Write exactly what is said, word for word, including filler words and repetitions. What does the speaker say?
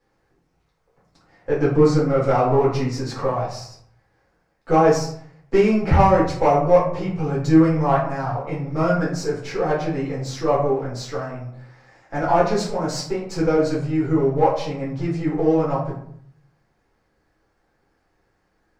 at the bosom of our Lord Jesus Christ. Guys, be encouraged by what people are doing right now in moments of tragedy and struggle and strain. And I just want to speak to those of you who are watching and give you all an opportunity